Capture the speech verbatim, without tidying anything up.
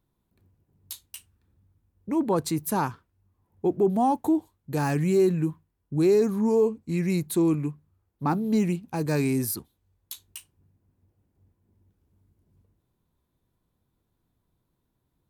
N'ụbọchị taa, okpomọkụ ga-arị elu wee ruo iri itoolu ma mmiri agaghị ezo.